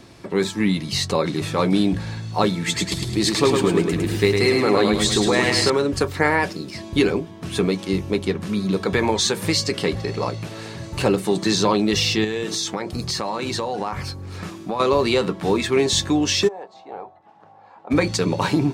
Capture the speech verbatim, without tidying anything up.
It was really stylish. I mean, I used to, his clothes when they didn't fit him, and I used to wear some of them to parties, you know, to make it make it me look a bit more sophisticated, like colourful designer shirts, swanky ties, all that, while all the other boys were in school shirts, you know. A mate of mine